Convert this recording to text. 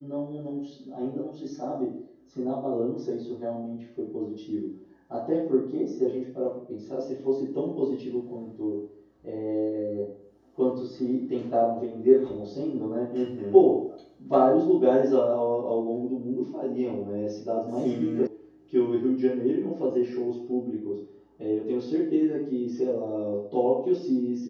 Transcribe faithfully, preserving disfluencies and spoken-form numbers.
não, não, ainda não se sabe se na balança isso realmente foi positivo. Até porque, se a gente parar para pensar, se fosse tão positivo quanto, é, quanto se tentaram vender como sendo, né? Uhum. Pô, vários lugares ao, ao- ao longo do mundo fariam, né? Cidades mais Sim. ricas que o Rio de Janeiro iam fazer shows públicos. É, eu tenho certeza que, sei lá, Tóquio, se, se